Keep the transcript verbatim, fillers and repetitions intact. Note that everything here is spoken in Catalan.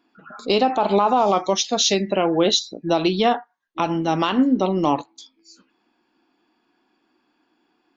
Era parlada a la costa centre-oest de l'illa Andaman del Nord.